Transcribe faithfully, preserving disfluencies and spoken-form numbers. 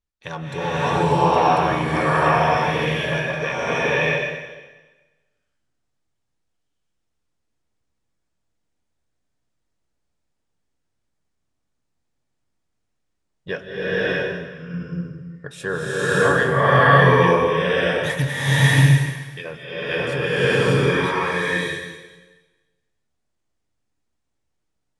am Yeah, for sure. Yeah, yeah.